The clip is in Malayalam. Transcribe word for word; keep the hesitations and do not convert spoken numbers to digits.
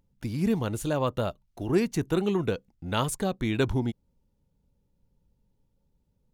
തീരെ മനസ്സിലാവാത്ത കുറെ ചിത്രങ്ങളുണ്ട് നാസ്ക പീഠഭൂമി.